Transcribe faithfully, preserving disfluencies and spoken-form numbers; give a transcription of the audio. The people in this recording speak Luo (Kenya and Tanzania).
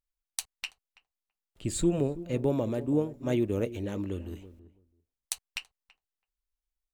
Kisumu e boma maduong' mayudore e nam Lolwe.